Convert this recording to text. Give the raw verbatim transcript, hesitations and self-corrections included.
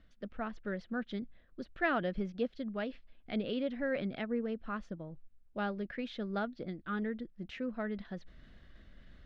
The prosperous merchant was proud of his gifted wife and aided her in every way possible, while Lucretia loved and honored the true-hearted husband.